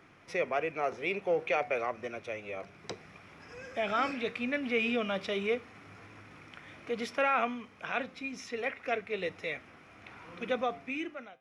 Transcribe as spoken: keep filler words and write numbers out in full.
से हमारे नाजरीन को क्या पैगाम देना चाहेंगे आप? पैगाम यकीनन यही होना चाहिए कि जिस तरह हम हर चीज़ सिलेक्ट करके लेते हैं, तो जब आप पीर बनाते